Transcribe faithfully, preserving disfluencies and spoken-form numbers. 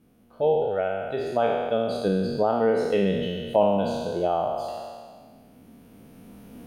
Conrad disliked Dunstan's glamorous image and fondness for the arts.